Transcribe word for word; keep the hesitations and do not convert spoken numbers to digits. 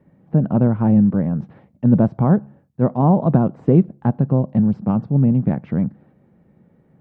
than other high-end brands. And the bbest part? They're all about safe, ethical, and responsible manufacturing.